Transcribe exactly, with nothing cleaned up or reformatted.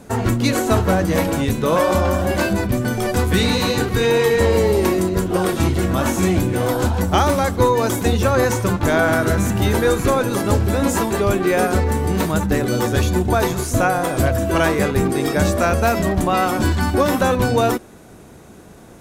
Que saudade é que dói, viver longe de Maceió. Alagoas tem joias tão caras que meus olhos não cansam de olhar. Uma delas és tu, Pajuçara, praia linda engastada no mar. Quando a lua